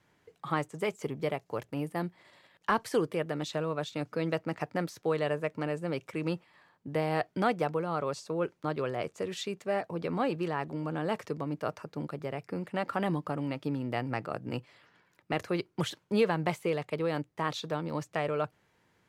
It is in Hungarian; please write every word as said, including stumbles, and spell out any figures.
Ha ezt az egyszerűbb gyerekkort nézem, abszolút érdemes elolvasni a könyvet, meg hát nem spoilerezek, mert ez nem egy krimi, de nagyjából arról szól, nagyon leegyszerűsítve, hogy a mai világunkban a legtöbb, amit adhatunk a gyerekünknek, ha nem akarunk neki mindent megadni. Mert hogy most nyilván beszélek egy olyan társadalmi osztályról,